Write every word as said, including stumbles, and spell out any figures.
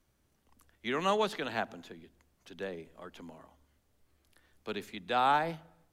You don't know what's going to happen to you today or tomorrow. But if you die